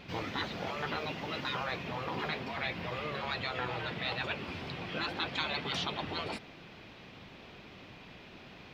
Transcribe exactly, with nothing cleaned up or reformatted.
পঞ্চাশ পনেরো টাকা পুরো ধারণ একটু অনেক বড় একটু নেওয়ার জন্য পেয়ে যাবেন রাস্তার চারে পাঁচশত পঞ্চাশ